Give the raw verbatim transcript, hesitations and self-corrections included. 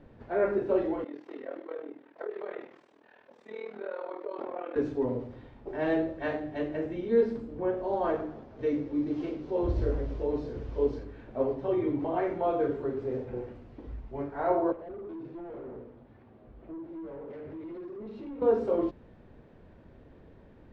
I don't have to tell you what you see. Everybody, everybody's seen uh, what goes on in this world. And, and, and as the years went on, they, we became closer and closer and closer. I will tell you, my mother, for example, when our oldest daughter, who, you know, and he was in yeshiva, so